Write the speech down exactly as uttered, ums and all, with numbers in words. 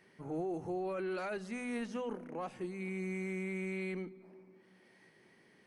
هو هو العزيز الرحيم.